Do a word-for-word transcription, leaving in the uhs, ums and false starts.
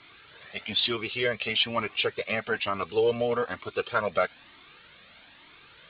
You can see over here, in case you want to check the amperage on the blower motor and put the panel back